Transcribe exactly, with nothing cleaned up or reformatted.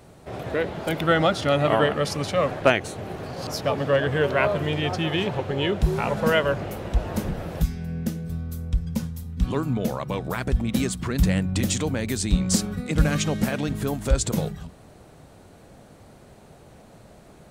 Great. Thank you very much, John. Have All a great right. rest of the show. Thanks. Scott McGregor here with Rapid Media T V, hoping you paddle forever. Learn more about Rapid Media's print and digital magazines, International Paddling Film Festival,